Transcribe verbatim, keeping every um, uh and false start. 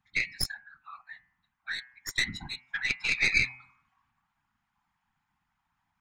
changes and allow an extension infinitely variable.